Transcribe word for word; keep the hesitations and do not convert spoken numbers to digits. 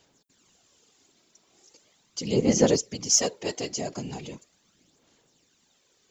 телевизор из пятьдесят пятой диагональю